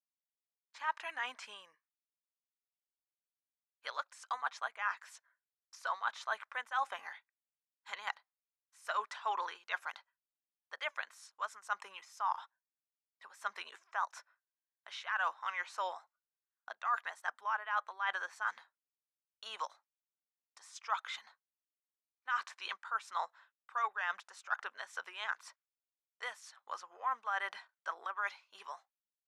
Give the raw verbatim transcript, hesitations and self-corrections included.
Chapter nineteen. He looked so much like Axe, so much like Prince Elfinger, and yet so totally different. The difference wasn't something you saw. It was something you felt. A shadow on your soul. A darkness that blotted out the light of the sun. Evil. Destruction. Not the impersonal, programmed destructiveness of the ants. This was warm-blooded, deliberate evil.